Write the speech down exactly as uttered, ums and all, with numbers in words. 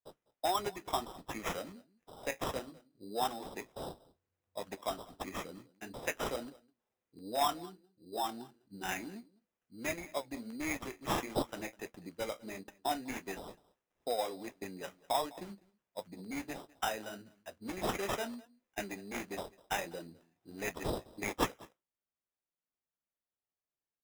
under the Constitution, Section one oh six of the Constitution and Section one nineteen, many of the major issues connected to development on Nevis fall within the authority of the Nevis Island Administration and the Nevis Island Legislature.